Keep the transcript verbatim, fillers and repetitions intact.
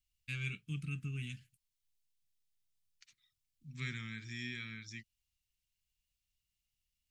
A ver, otra tuya. Bueno, a ver si, a ver si